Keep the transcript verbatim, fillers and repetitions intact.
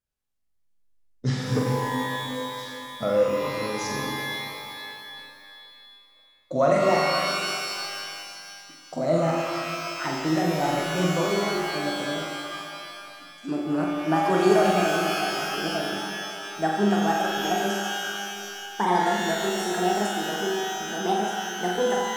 A ver, a ver si- ¿Cuál es la, cuál es la altura de la red del Doberman europeo? No, no, va con libro diferente. dos punto cuatro metros para los dos, dos punto cinco metros y dos metros, dos punto